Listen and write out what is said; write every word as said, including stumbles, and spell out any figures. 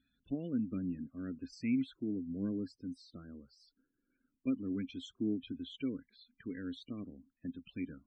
Paul and Bunyan are of the same school of moralists and stylists. Butler went to school to the Stoics, to Aristotle, and to Plato.